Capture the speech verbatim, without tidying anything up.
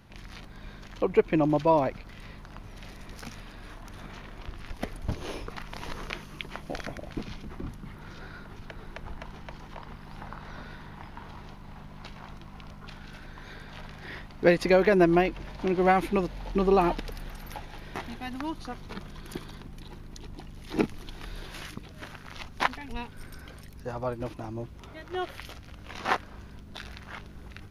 Stop dripping on my bike. Oh. Ready to go again then, mate? I'm going to go around for another another lap. You by the water. I drank that. Yeah, I've had enough now, Mum. Yeah, enough.